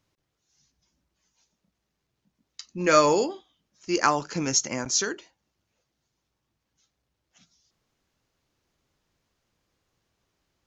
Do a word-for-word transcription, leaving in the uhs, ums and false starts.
"No," the alchemist answered.